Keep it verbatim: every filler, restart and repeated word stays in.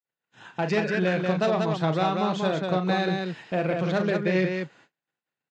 Ayer les contábamos, hablábamos con el responsable de